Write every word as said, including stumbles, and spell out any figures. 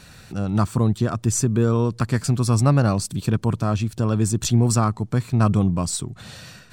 na frontě a ty jsi byl, tak jak jsem to zaznamenal z tvých reportáží v televizi, přímo v zákopech na Donbasu.